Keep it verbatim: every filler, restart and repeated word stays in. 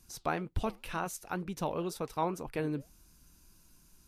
beim Podcast-Anbieter eures Vertrauens auch gerne eine